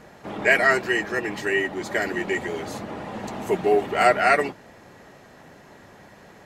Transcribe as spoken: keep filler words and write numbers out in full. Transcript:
That Andre Drummond trade was kind of ridiculous for both. I, I don't